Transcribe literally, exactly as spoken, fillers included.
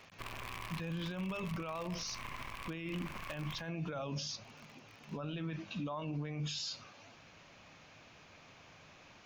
They resemble grouse, quail and sand grouse, only with long wings.